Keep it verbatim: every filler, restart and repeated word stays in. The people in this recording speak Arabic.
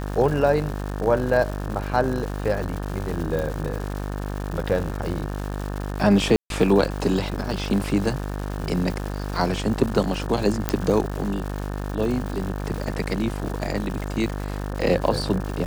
اونلاين ولا محل فعلي من المكان حقيقي؟ انا شايف في الوقت اللي احنا عايشين فيه ده انك علشان تبدأ مشروع لازم تبدأه اونلاين، لان بتبقى تكاليفه اقل بكتير. آه، اقصد